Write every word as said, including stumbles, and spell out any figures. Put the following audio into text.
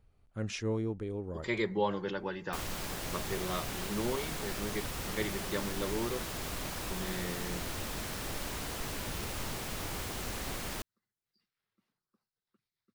I'm sure you'll be all right. Ok che è buono per la qualità, ma per la, noi, per noi che magari perdiamo il lavoro, come...